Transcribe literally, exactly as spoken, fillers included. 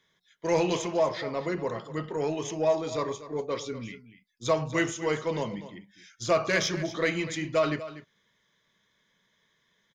Проголосувавши на виборах, ви проголосували за розпродаж землі, за вбивство економіки, за те, щоб українці й далі